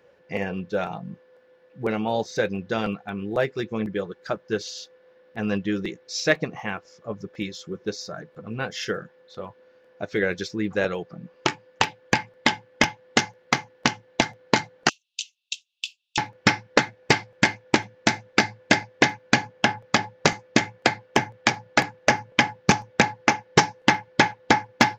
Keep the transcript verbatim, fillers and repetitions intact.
And um, when I'm all said and done, I'm likely going to be able to cut this and then do the second half of the piece with this side, but I'm not sure. So I figured I'd just leave that open.